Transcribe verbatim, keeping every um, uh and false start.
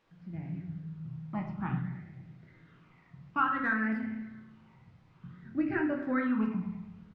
today. Let's pray. Father God, we come before you with